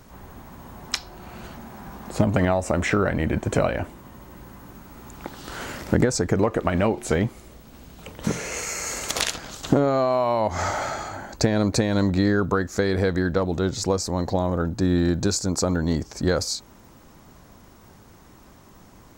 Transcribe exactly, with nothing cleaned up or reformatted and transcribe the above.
Something else I'm sure I needed to tell you. I guess I could look at my notes, eh? Oh, tandem, tandem gear, brake fade, heavier, double digits, less than one kilometer, the distance underneath, yes.